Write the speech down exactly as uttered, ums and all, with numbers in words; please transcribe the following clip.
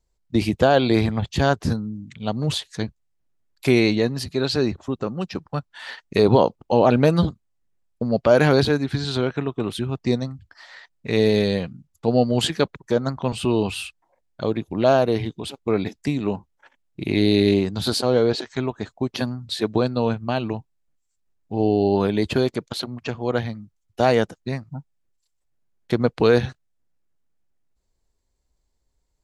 digitales, en los chats, en la música, que ya ni siquiera se disfruta mucho, pues. Eh, bo- o al menos como padres a veces es difícil saber qué es lo que los hijos tienen eh, como música porque andan con sus auriculares y cosas por el estilo. Eh, no se sabe a veces qué es lo que escuchan, si es bueno o es malo, o el hecho de que pasen muchas horas en pantalla también, ¿no? ¿Qué me puedes?